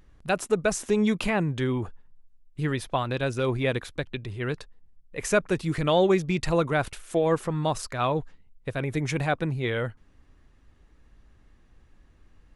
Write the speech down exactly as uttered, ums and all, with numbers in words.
"That's the best thing you can do," he responded as though he had expected to hear it, "except that you can always be telegraphed for from Moscow if anything should happen here."